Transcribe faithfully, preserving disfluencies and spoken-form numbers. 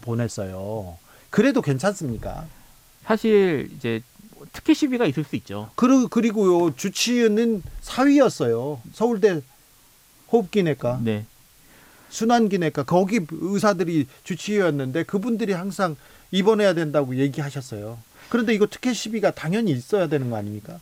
보냈어요. 그래도 괜찮습니까? 사실 이제 특혜 시비가 있을 수 있죠. 그리고 그리고요 주치의는 사위였어요. 서울대 호흡기내과, 네. 순환기내과 거기 의사들이 주치의였는데 그분들이 항상 입원해야 된다고 얘기하셨어요. 그런데 이거 특혜 시비가 당연히 있어야 되는 거 아닙니까?